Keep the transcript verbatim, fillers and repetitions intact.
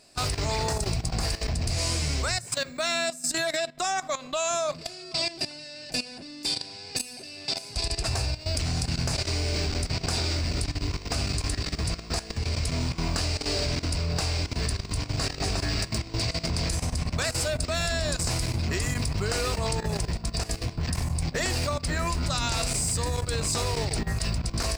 Questi bestie che toccano questi bestie impero il computer sowieso